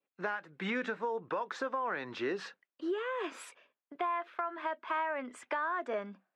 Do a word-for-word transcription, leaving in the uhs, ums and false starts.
That beautiful box of oranges? Yes, they're from her parents' garden.